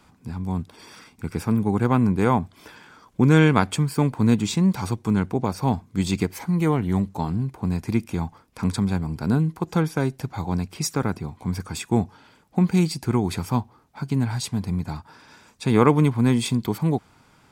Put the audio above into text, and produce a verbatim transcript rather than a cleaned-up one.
네, 한번 이렇게 선곡을 해봤는데요. 오늘 맞춤송 보내주신 다섯 분을 뽑아서 뮤직앱 삼 개월 이용권 보내드릴게요. 당첨자 명단은 포털사이트 박원의 키스더라디오 검색하시고 홈페이지 들어오셔서 확인을 하시면 됩니다. 자, 여러분이 보내주신 또 선곡